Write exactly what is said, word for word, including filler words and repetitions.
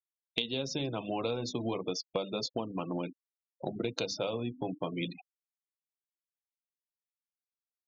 Ella se enamora de su guardaespaldas Juan Manuel, hombre casado y con familia.